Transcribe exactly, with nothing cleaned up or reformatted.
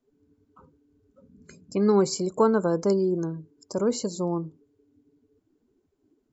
кино силиконовая долина второй сезон